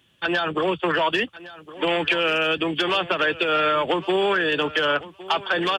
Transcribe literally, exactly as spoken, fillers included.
Manière grosse aujourd'hui, donc euh, donc demain ça va être euh, repos et donc euh, après-demain